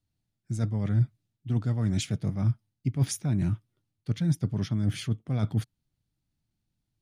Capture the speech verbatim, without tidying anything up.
Zabory, druga wojna światowa i powstania to często poruszane wśród Polaków